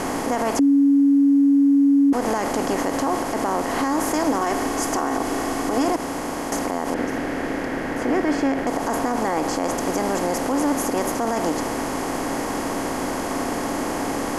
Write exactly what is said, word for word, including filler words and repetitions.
Давайте would like to give a talk about healthy lifestyle. Уверен, справились. Следующее – это основная часть, где нужно использовать средства логики.